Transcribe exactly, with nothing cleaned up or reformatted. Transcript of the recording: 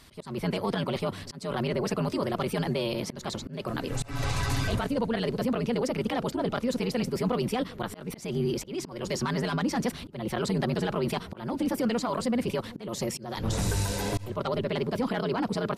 San Vicente, otra en el Colegio Sancho Ramírez de Huesca con motivo de la aparición de sendos casos de coronavirus. El Partido Popular en la Diputación Provincial de Huesca critica la postura del Partido Socialista en la institución provincial por hacer, dice, seguidismo de los desmanes de Lambar y Sánchez y penalizar a los ayuntamientos de la provincia por la no utilización de los ahorros en beneficio de los eh, ciudadanos. El portavoz del P P de la Diputación, Gerardo Oliván, ha acusado al Partido